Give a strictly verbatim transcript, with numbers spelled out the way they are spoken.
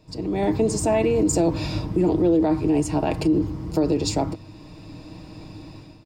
in American society, and so we don't really recognize how that can further disrupt